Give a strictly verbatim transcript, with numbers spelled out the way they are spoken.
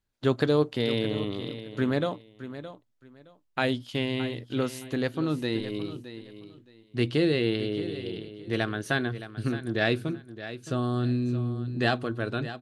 Yo creo que primero hay que los teléfonos de ¿de qué? De de la manzana, de iPhone, son de Apple, perdón.